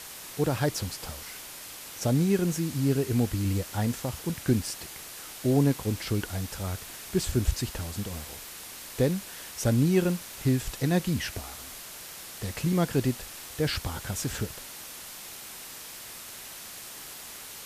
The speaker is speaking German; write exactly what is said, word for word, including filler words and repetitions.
oder Heizungstausch. Sanieren Sie Ihre Immobilie einfach und günstig, ohne Grundschuldeintrag bis fünfzigtausend Euro. Denn Sanieren hilft Energiesparen. Der Klimakredit der Sparkasse Fürth.